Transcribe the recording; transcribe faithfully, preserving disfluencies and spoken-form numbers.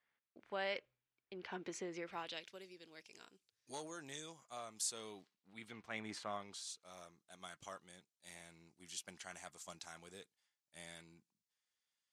what encompasses your project? What have you been working on? Well, we're new, um, so we've been playing these songs um, at my apartment, and we've just been trying to have a fun time with it. And